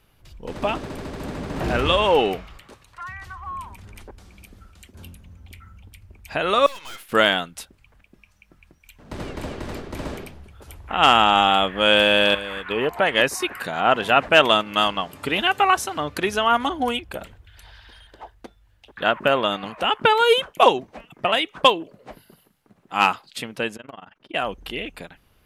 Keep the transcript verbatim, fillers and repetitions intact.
Opa! Hello! Hello, my friend! Ah, velho, eu ia pegar esse cara, já apelando. Não, não, Cris não é apelação não, Cris é uma arma ruim, cara. Já apelando. Então apela aí, pô! Apela aí, pô! Ah, o time tá dizendo ah. Que ah, o quê, cara?